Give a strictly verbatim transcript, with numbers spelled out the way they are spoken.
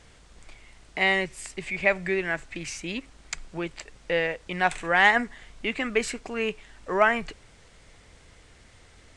and it's if you have good enough P C with uh, enough RAM, you can basically run it